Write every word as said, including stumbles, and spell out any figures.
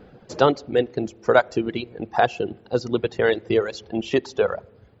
stunt Menken's productivity and passion as a libertarian theorist and shit-stirrer.